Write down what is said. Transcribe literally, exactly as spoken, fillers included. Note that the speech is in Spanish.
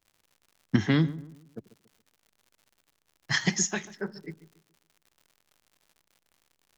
Ujú. Exacto, sí.